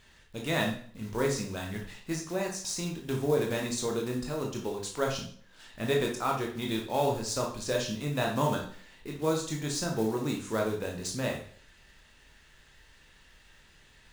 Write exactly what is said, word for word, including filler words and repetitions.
Again, embracing Lanyard, his glance seemed devoid of any sort of intelligible expression, and if its object needed all his self-possession in that moment, it was to dissemble relief rather than dismay.